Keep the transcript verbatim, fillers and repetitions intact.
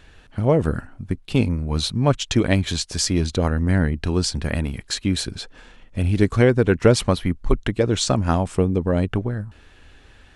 However, the king was much too anxious to see his daughter married to listen to any excuses, and he declared that a dress must be put together somehow for the bride to wear.